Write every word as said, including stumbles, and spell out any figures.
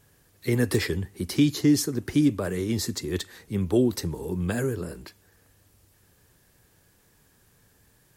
In addition, he teaches at the Peabody Institute in Baltimore, Maryland.